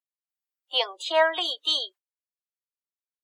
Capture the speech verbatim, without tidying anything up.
顶天立地，